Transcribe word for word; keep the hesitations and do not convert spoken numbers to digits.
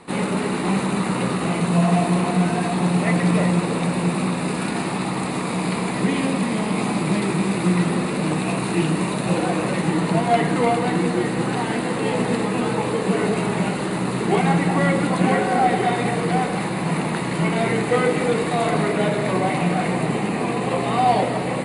When I refer to the star, that is the right side.